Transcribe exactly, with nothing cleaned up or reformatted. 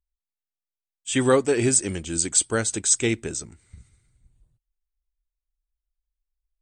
She wrote that his images expressed escapism.